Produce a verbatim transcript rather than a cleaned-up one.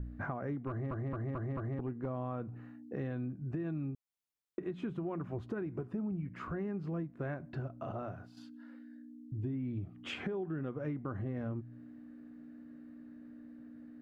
how Abraham, Abraham, Abraham to God, and then it's just a wonderful study. But then when you translate that to us, the children of Abraham,